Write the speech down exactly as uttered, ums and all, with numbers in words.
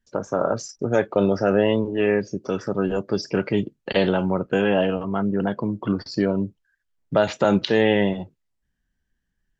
pasadas, o sea, con los Avengers y todo ese rollo, pues creo que eh, la muerte de Iron Man dio una conclusión bastante